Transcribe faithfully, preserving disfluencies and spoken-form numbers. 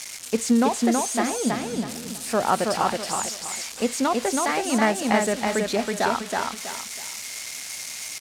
It's not, it's the, not same the same for other for types. Other types. It's not, it's the, not same the same as, as a projector. As a projector.